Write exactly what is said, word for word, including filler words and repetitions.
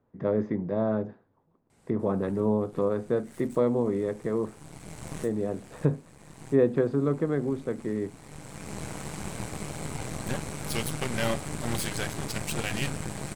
La vecindad, Tijuana no, todo este tipo de movida que, uff, genial. Y de hecho eso es lo que me gusta, que Yeah. So it's putting out almost exactly the temperature that I need.